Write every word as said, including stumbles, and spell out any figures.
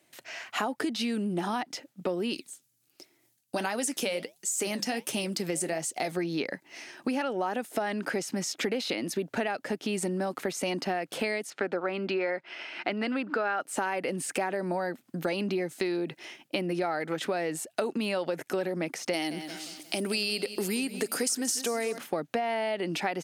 How could you not believe? When I was a kid, Santa came to visit us every year. We had a lot of fun Christmas traditions. We'd put out cookies and milk for Santa, carrots for the reindeer, and then we'd go outside and scatter more reindeer food in the yard, which was oatmeal with glitter mixed in. And we'd read the Christmas story before bed and try to